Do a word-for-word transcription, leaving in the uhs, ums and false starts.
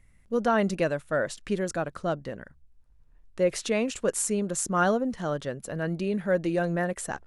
We'll dine together first. Peter's got a club dinner." They exchanged what seemed a smile of intelligence, and Undine heard the young man accept.